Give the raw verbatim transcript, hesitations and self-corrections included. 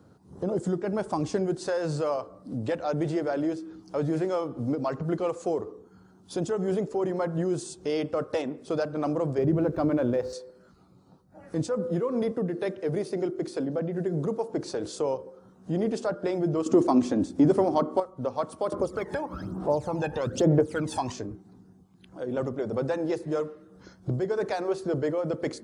you know, if you look at my function which says uh, get R B G A values, I was using a multiplier of four. So instead of using four, you might use eight or ten, so that the number of variables that come in are less. Instead of, you don't need to detect every single pixel, you might need to take a group of pixels. So you need to start playing with those two functions, either from a hotspot, the hotspots perspective, or from that uh, check difference function. Uh, you'll have to play with it. But then, yes, you're, the bigger the canvas, the bigger the pixel.